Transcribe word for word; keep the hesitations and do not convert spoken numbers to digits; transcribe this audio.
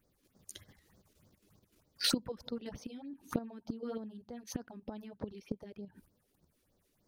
Su postulación fue motivo de una intensa campaña publicitaria.